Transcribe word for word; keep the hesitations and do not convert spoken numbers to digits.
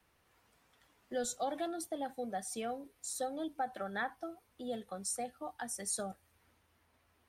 Los órganos de la Fundación son el Patronato y el Consejo Asesor.